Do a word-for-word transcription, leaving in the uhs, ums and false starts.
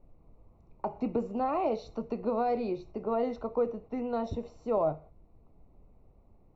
А ты бы знаешь, что ты говоришь? Ты говоришь какой-то ты наше все.